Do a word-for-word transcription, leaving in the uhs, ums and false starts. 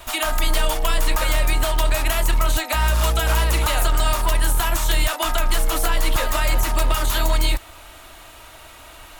От меня у патика, я видел много грязи, прожигаю будто ратики. Со мной уходят старшие, я будто в детском садике. Твои типы бомжи, у них